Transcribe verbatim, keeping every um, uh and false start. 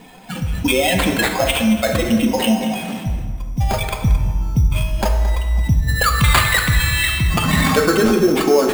We answered this question by taking people camping. The participants scored